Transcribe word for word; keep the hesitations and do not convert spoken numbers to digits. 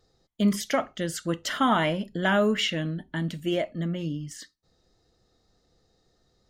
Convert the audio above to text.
Instructors were Thai, Laotian and Vietnamese.